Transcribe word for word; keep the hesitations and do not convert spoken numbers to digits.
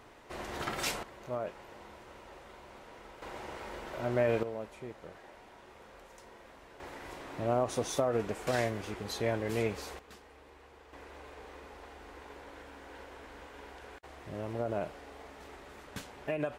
But I made it a lot cheaper. And I also started the frame, as you can see underneath. And I'm gonna end up